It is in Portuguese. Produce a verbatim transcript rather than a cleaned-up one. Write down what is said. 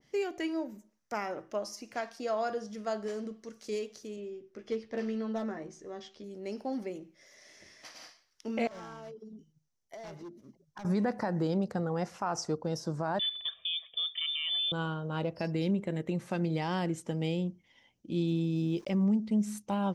E eu tenho... Tá, posso ficar aqui horas divagando por que que, por que que pra mim não dá mais. Eu acho que nem convém. Mas... É. A vida acadêmica não é fácil. Eu conheço vários na, na área acadêmica, né? Tenho familiares também. E é muito instável.